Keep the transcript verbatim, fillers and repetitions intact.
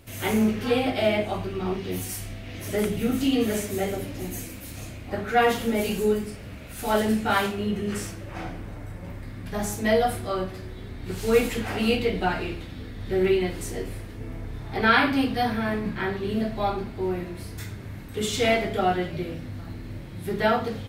and in the clear air of the mountains. There's beauty in the smell of things. The crushed marigolds, fallen pine needles, the smell of earth, the poetry created by it, the rain itself. And I take the hand and lean upon the poems to share the torrid day. Without the